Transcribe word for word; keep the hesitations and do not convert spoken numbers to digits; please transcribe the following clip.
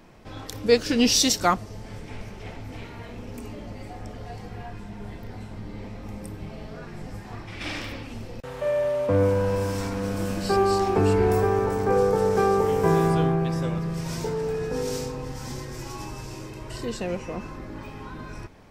Większy niż ściska. Ślicznie wyszło.